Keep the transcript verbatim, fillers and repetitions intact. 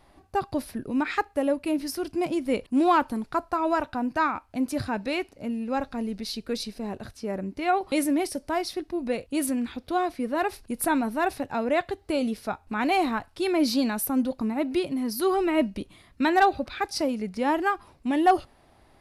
قفل، وما حتى لو كان في صورة ما إذا مواطن قطع ورقة متاع انتخابات، الورقة اللي باش يكوشي فيها الاختيار متاعو لازمهاش تطايش في البوبال، لازم نحطوها في ظرف يتسمى ظرف الأوراق التالفة. معناها كيما يجينا صندوق معبي نهزوه معبي، ما نروحوا بحد شيء لديارنا وما نلوح